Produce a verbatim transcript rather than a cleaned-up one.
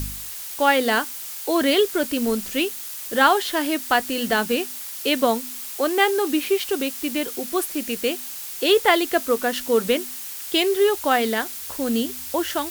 কয়লা ও রেল প্রতিমন্ত্রী রাও সাহেব পাতিল দাঁভে এবং অন্যান্য বিশিষ্ট ব্যক্তিদের উপস্থিতিতে এই তালিকা প্রকাশ করবেন কেন্দ্রীয় কয়লা, খনি ও